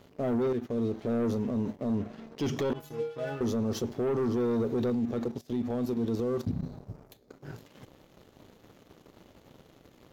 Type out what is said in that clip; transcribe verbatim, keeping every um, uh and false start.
I'm really proud of the players and, and, and just good for the players and our supporters really that we didn't pick up the three points that we deserved.